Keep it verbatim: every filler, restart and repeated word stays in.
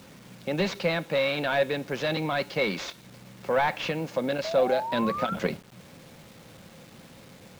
In this campaign, I have been presenting my case for action for Minnesota and the country.